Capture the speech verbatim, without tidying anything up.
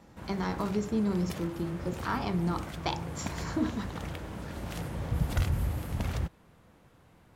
And I obviously know it's protein because I am not fat.